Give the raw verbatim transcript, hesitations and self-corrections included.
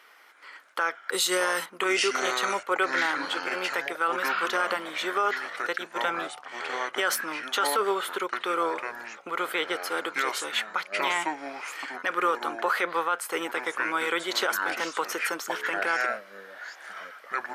takže dojdu k něčemu podobnému, že budu mít taky velmi spořádaný život, který bude mít jasnou časovou strukturu, budu vědět, co je dobře, co je špatně, nebudu o tom pochybovat, stejně tak jako moji rodiče, aspoň ten pocit jsem z nich tenkrát